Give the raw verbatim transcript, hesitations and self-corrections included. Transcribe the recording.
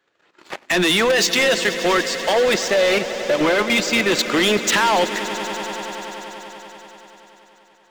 And the U S G S reports always say that wherever you see this green talc,